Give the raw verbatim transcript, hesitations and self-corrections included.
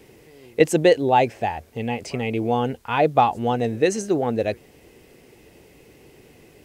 It's a bit like that. In nineteen ninety-one, I bought one, and this is the one that I